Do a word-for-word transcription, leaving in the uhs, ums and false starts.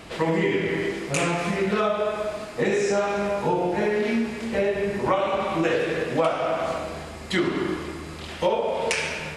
From here, right, left, esa, open, and right, left. One, two, up,